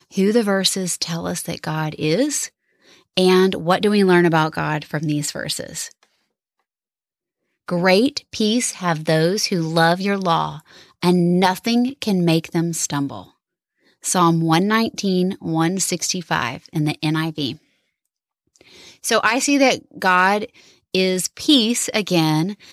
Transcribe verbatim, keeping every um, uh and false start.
who the verses tell us that God is, and what do we learn about God from these verses? Great peace have those who love your law, and nothing can make them stumble. Psalm one nineteen, one sixty-five in the N I V. So I see that God is peace again,